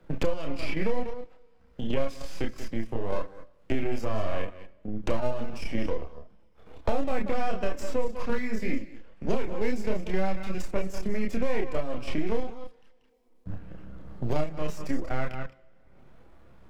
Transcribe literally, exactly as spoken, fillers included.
Don Cheadle? Yes, sixty-four. It is I, Don Cheadle. Oh my god, that's so crazy! What wisdom do you have to dispense to me today, Don Cheadle? Why must you act